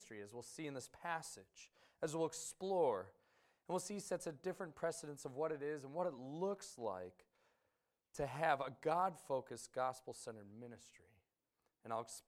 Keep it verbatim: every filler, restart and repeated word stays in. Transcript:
ministry, as we'll see in this passage, as we'll explore. And we'll see sets a different precedence of what it is and what it looks like to have a God-focused, gospel-centered ministry. And I'll